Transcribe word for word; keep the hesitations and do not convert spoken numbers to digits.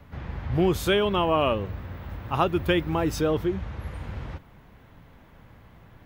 Museo Naval. I had to take my selfie.